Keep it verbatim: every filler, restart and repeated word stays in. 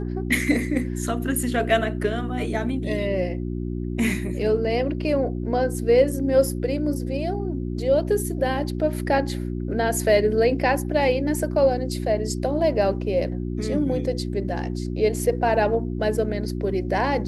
Só para se jogar na cama e a mimir. É, eu lembro que um- umas vezes meus primos vinham de outra cidade para ficar de- nas férias lá em casa para ir nessa colônia de férias, de tão legal que era. Tinha muita Uhum. atividade. E eles separavam mais ou menos por idade.